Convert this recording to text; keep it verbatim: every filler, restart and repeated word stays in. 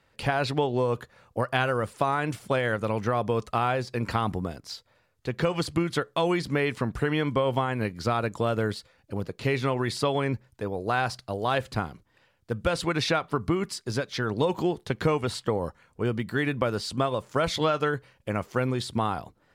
casual look, or add a refined flair that'll draw both eyes and compliments. Tecovas boots are always made from premium bovine and exotic leathers, and with occasional resoling, they will last a lifetime. The best way to shop for boots is at your local Tecovas store, where you'll be greeted by the smell of fresh leather and a friendly smile.